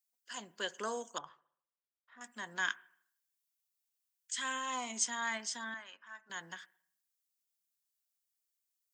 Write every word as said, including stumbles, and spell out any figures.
แผ่นเปลือกโลกเหรอ? ภาคนั้นน่ะ ใช่ ๆ ๆ ภาคนั้นน่ะ